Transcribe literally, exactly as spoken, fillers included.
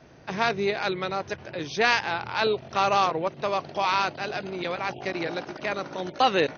هذه المناطق جاء القرار والتوقعات الأمنية والعسكرية التي كانت تنتظر